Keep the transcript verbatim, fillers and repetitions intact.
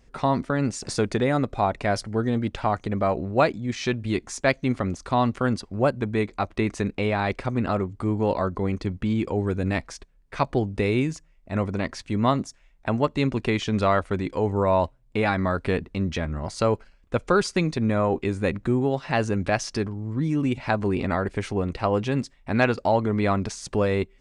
conference. So today on the podcast, we're going to be talking about what you should be expecting from this conference, what the big updates in A I coming out of Google are going to be over the next couple days and over the next few months, and what the implications are for the overall A I market in general. So the first thing to know is that Google has invested really heavily in artificial intelligence, and that is all going to be on display